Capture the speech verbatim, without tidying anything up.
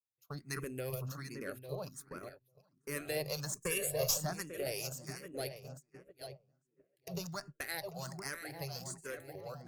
treat, they've been known for treating their employees well. And then in the space of seven days, like, like they went back on everything they stood for.